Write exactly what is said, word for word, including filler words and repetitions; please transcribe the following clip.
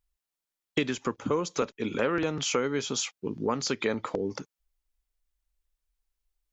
It is proposed that Ilarion services will once again called